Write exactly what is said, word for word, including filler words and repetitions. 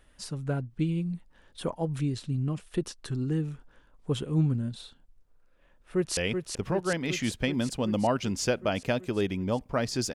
of that being, so obviously not fit to live, was ominous. For its, for its, the program for its, issues for its, payments when the margin set by calculating milk prices